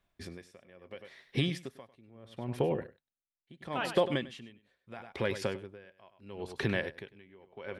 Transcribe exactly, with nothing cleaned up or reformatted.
and this, that, and the other. But he's the fucking worst one for it. He can't stop mentioning that place over there, up north, Connecticut, New York, whatever.